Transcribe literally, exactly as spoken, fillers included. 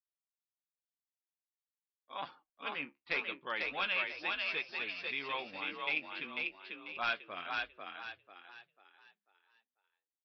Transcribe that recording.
Oh, let me take a break. one eight six six six zero one eight two five five.